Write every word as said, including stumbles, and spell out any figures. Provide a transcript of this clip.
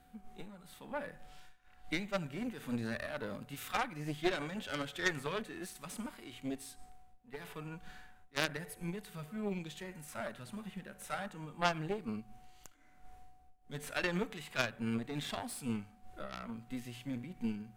Irgendwann ist vorbei. Irgendwann gehen wir von dieser Erde. Und die Frage, die sich jeder Mensch einmal stellen sollte, ist, was mache ich mit der von ja, der mir zur Verfügung gestellten Zeit? Was mache ich mit der Zeit und mit meinem Leben? Mit all den Möglichkeiten, mit den Chancen, ähm, die sich mir bieten.